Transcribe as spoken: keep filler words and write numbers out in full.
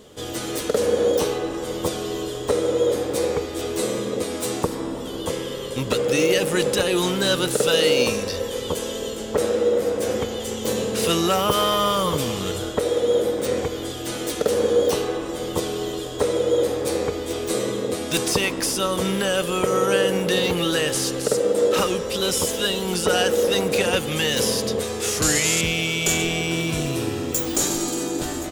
But the everyday will never fade for long. The ticks on never-ending lists, hopeless things I think I've missed. Free.